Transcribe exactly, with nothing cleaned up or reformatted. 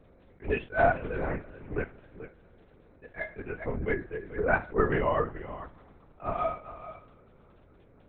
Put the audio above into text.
Finish that, and then I lift, lift the exit just so quick. That's where we are. We are. Uh,